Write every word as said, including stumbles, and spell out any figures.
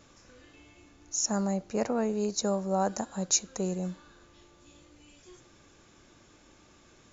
самое первое видео влада а четыре